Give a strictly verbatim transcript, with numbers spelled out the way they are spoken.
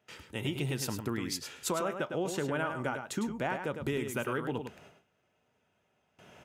and he can hit some threes. So I like that Olshey went out and got two backup bigs that are able to